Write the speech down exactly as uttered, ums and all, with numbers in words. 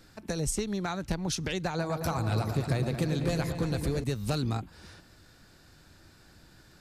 حتى الاسامي معناتها مش بعيدة على واقعنا الحقيقة. إذا كان البارح كنا في وادي الظلمة